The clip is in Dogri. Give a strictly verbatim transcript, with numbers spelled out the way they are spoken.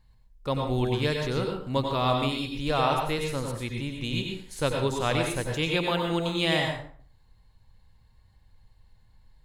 कंबोडिया च मकामी इतिहास ते संस्कृति दी सग्गोसारी सच्चें गै मनमोह्‌नी ऐ।